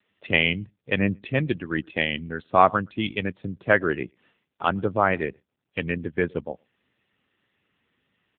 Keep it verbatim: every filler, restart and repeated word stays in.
retained and intended to retain their sovereignty in its integrity, undivided and indivisible.